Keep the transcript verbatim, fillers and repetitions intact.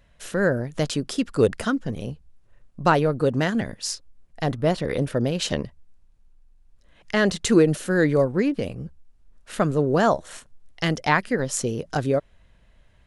Fur that you keep good company by your good manners and better information, and to infer your reading from the wealth and accuracy of your